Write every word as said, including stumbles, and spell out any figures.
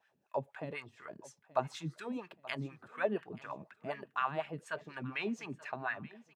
of pet insurance, but she's doing an incredible job, and I had such an amazing time